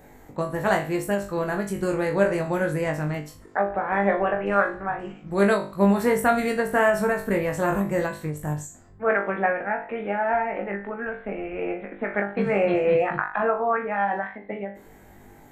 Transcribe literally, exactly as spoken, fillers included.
concejala de fiestas, con Amets Iturbe. Eguerdion, buenos días, Amets. Apa, eguerdion, bai. Bueno, ¿cómo se están viviendo estas horas previas al arranque de las fiestas? Bueno, pues la verdad es que ya en el pueblo se, se percibe algo, ya la gente ya